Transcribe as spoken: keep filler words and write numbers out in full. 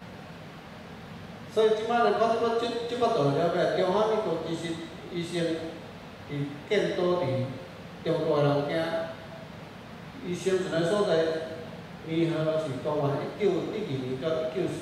所以即摆来看，我即即摆度了解，中华民国其实医生伊见多伫中大人惊，伊生存的所在，年号是公元一九一二年到一九四。